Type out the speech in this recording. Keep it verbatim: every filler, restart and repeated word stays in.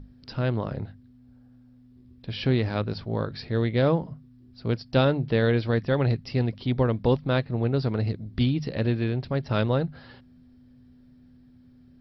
timeline to show you how this works. Here we go. So it's done. There it is right there. I'm going to hit T on the keyboard on both Mac and Windows. I'm going to hit B to edit it into my timeline.